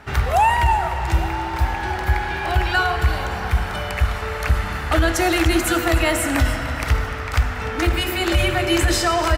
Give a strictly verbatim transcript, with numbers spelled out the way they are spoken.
Unglaublich. Und natürlich nicht zu vergessen, mit wie viel Liebe diese Show heute